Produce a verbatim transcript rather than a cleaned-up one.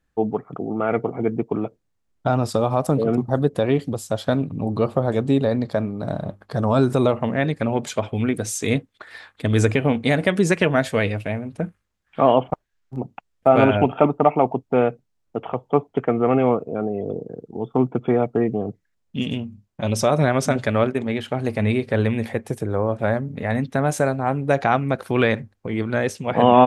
والحروب والمعارك والحاجات دي كلها. انا صراحه كنت فاهم. بحب التاريخ بس عشان الجغرافيا والحاجات دي، لان كان كان والدي الله يرحمه يعني كان هو بيشرحهم لي، بس ايه، كان بيذاكرهم يعني، كان بيذاكر معاه شويه، فاهم انت. اه اه فاهمك. ف فانا مش متخيل بصراحه لو كنت اتخصصت كان زماني و- يعني وصلت فيها فين يعني. م-م. انا صراحه يعني مثلا كان والدي لما يجي يشرح لي كان يجي يكلمني في حته اللي هو فاهم، يعني انت مثلا عندك عمك فلان ويجيب لنا اسم واحد اه